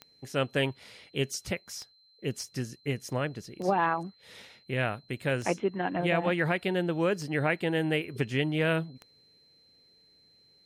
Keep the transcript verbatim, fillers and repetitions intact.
something, it's ticks. It's it's Lyme disease. Wow. Yeah, because I did not know. Yeah, that. Well, you're hiking in the woods and you're hiking in the Virginia